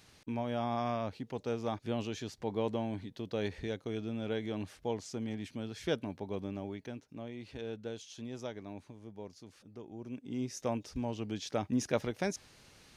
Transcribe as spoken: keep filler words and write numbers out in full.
Moja hipoteza wiąże się z pogodą i tutaj jako jedyny region w Polsce mieliśmy świetną pogodę na weekend. No i deszcz nie zagnał wyborców do urn i stąd może być ta niska frekwencja.